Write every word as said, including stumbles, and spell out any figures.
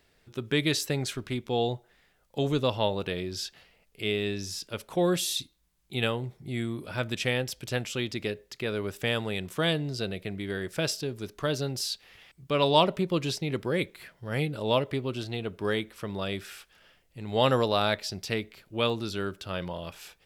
The biggest things for people over the holidays is, of course, you know, you have the chance potentially to get together with family and friends, and it can be very festive with presents. But a lot of people just need a break, right? A lot of people just need a break from life and want to relax and take well-deserved time off.